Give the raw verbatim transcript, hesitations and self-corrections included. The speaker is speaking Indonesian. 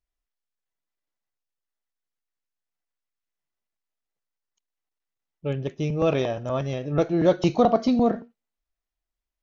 Rujak cingur ya namanya. Rujak, rujak cikur apa cingur?